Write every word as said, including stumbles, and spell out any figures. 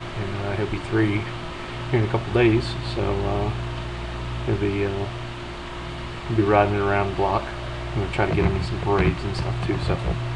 and uh, he'll be three in a couple days, so uh, he'll be uh, he'll be riding around the block. I'm gonna try to get him in some parades and stuff too. So.